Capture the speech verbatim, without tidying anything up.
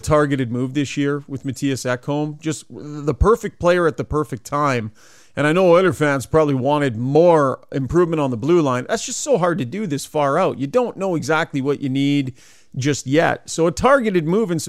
targeted move this year with Mattias Ekholm. Just the perfect player at the perfect time. And I know other fans probably wanted more improvement on the blue line. That's just so hard to do this far out. You don't know exactly what you need just yet. So a targeted move in